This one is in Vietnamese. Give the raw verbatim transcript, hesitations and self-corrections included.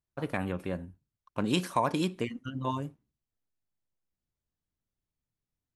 thì càng nhiều tiền, còn ít khó thì ít tiền hơn thôi.